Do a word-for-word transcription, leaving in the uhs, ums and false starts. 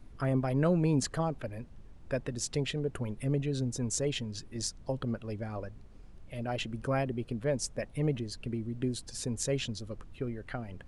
I am by no means confident that the distinction between images and sensations is ultimately valid, and I should be glad to be convinced that images can be reduced to sensations of a peculiar kind.